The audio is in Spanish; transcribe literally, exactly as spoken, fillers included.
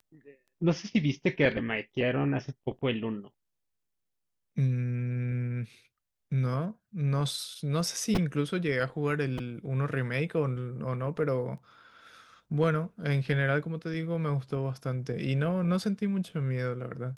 No sé si viste que remakearon hace poco el uno. Mm, no, no, s- no sé si incluso llegué a jugar el uno remake o, n- o no, pero bueno, en general, como te digo, me gustó bastante. Y no, no sentí mucho miedo, la verdad.